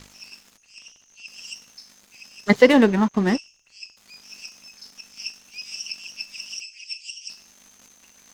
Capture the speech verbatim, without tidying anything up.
¿En serio es lo que más comes?